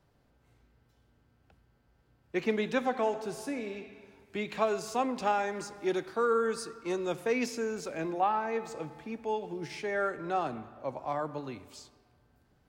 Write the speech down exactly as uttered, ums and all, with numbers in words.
It can be difficult to see because sometimes it occurs in the faces and lives of people who share none of our beliefs.